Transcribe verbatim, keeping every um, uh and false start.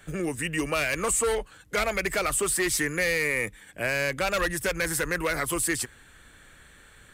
who video man and also Ghana Medical Association, eh, uh, Ghana Registered Nurses and Midwives Association.